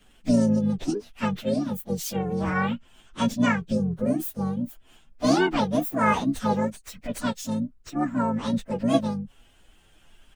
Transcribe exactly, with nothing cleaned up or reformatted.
Being in a pink country, as they surely are, and not being blueskins, they are by this law entitled to protection, to a home and good living.